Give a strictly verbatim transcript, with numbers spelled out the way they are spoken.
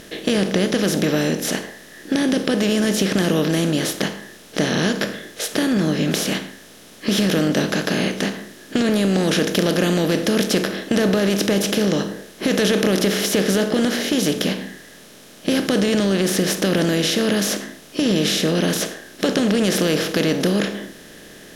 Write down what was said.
и от этого сбиваются. Надо подвинуть их на ровное место. Так, становимся. Ерунда какая-то. Ну не может килограммовый тортик добавить пять кило. Это же против всех законов физики. Я подвинула весы в сторону еще раз и еще раз. Потом вынесла их в коридор.